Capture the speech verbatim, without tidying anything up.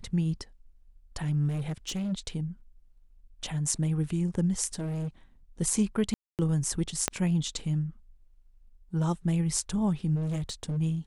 meet. Time may have changed him. Chance may reveal the mystery, the secret influence which estranged him. Love may restore him yet to me.